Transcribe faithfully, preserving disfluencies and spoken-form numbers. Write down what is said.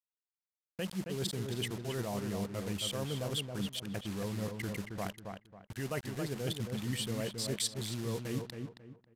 Thank you for listening to this recorded audio of a sermon that was preached at the Roanoke Church of Christ. If you would like to visit us, you can do so at six oh eight